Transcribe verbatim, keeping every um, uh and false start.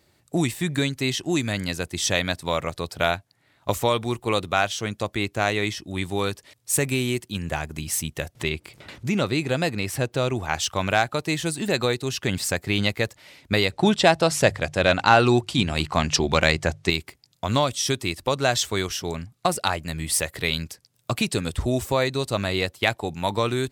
Új függönyt és új mennyezeti selymet varratott rá. A falburkolat bársony tapétája is új volt, szegélyét indák díszítették. Dina végre megnézhette a ruháskamrákat és az üvegajtós könyvszekrényeket, melyek kulcsát a szekreteren álló kínai kancsóba rejtették. A nagy, sötét padlás folyosón az ágynemű szekrényt. A kitömött hófajdot, amelyet Jakob maga lőtt,